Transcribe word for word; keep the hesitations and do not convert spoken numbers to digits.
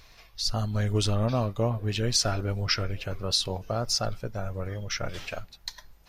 سرمایه‌گذاران آگاه به جای سلب مشارکت و صحبت، صرف درباره مشارکت